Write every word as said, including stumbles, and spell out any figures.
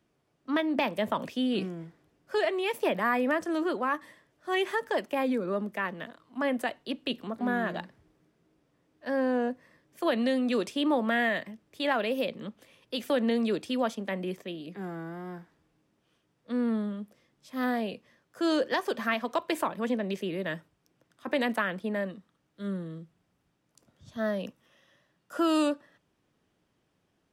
มันแบ่งกันสองที่คืออันนี้เสียดายมากจนรู้สึกว่าเฮ้ยถ้าเกิดแกอยู่รวมกันอ่ะมันจะอีปิกมากๆอ่ะเออส่วนหนึ่งอยู่ที่โมมาที่เราได้เห็นอีกส่วนหนึ่งอยู่ที่วอชิงตันดีซีอ่าอืมใช่คือแล้วสุดท้ายเขาก็ไปสอนที่วอชิงตันดีซีด้วยนะเขาเป็นอาจารย์ที่นั่นอืมใช่คือ